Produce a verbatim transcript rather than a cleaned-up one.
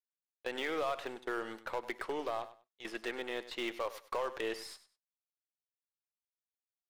The new Latin term corbicula is a diminutive of corbis,